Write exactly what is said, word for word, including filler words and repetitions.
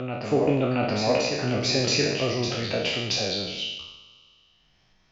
Fou condemnat a mort en absència de les autoritats franceses.